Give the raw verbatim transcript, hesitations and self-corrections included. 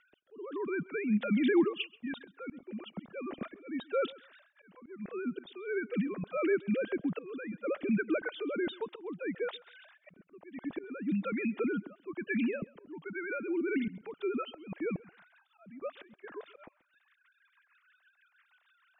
valor de treinta mil euros. Y es que tal y como explicaron los analistas, el gobierno del P S O E de Tony González no ha ejecutado la instalación de placas solares fotovoltaicas en el propio edificio del ayuntamiento en el plazo que tenía, por lo que deberá devolver el importe de la subvención a Vivace y que Rosa.